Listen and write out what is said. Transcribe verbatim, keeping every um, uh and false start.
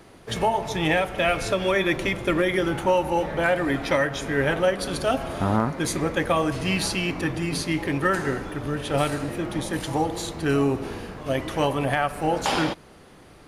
six volts, and you have to have some way to keep the regular twelve volt battery charged for your headlights and stuff. Uh-huh. This is what they call a D C to D C converter. It converts one hundred fifty-six volts to like twelve and a half volts.